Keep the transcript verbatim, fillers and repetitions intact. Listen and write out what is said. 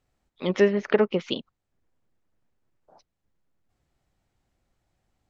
Entonces creo que sí.